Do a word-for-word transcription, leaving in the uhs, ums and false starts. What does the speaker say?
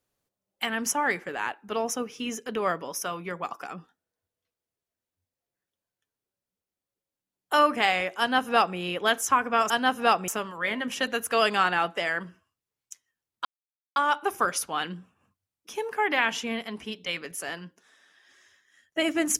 And I'm sorry for that, but also he's adorable, so you're welcome. Okay, enough about me. Let's talk about enough about me. Some random shit that's going on out there. Uh, the first one. Kim Kardashian and Pete Davidson. They've been